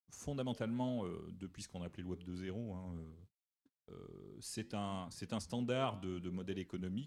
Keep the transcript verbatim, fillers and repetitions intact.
fondamentalement, euh, depuis ce qu'on a appelé le Web deux point zéro, hein, euh, euh, c'est un, c'est un standard de, de modèle économique